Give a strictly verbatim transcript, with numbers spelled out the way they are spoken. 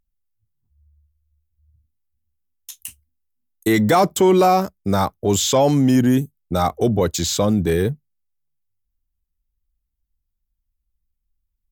Ị gatụla na ụsọ mmiri na ụbọchị Sọnde?